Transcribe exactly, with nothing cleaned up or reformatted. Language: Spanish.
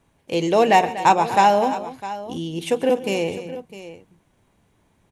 El dólar ha bajado y yo creo que